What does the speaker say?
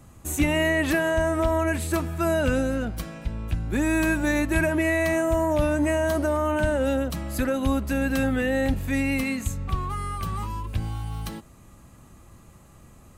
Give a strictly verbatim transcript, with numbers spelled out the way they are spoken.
Siège avant le chauffeur, buvez de la bière en regardant l'heure sur la route de Memphis.